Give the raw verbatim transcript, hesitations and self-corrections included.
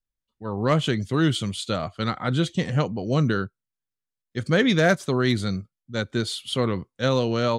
we're rushing through some stuff. And I, I just can't help but wonder if maybe that's the reason that this sort of LOL